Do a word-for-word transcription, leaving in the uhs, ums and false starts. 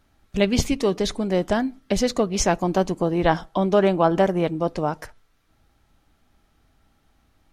Plebiszitu hauteskundeetan ezezko gisa kontatuko dira ondorengo alderdien botoak.